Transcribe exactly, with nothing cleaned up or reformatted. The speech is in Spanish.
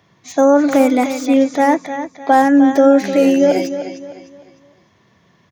Sobre la ciudad van dos ríos.